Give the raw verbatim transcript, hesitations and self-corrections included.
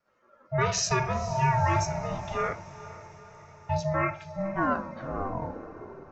My seven-year resume again is marked not now.